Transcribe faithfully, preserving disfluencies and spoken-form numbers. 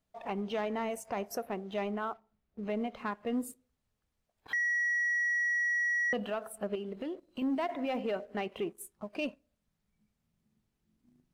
angina is, types of angina, when it happens, the drugs available. In that we are here, nitrates. Okay.